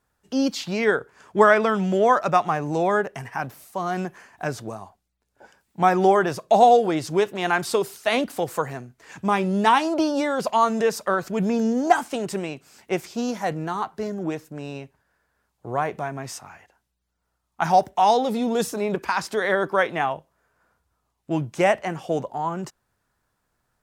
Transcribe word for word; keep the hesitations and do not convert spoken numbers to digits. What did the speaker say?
each year, where I learned more about my Lord and had fun as well. My Lord is always with me, and I'm so thankful for him. My ninety years on this earth would mean nothing to me if he had not been with me right by my side. I hope all of you listening to Pastor Eric right now will get and hold on to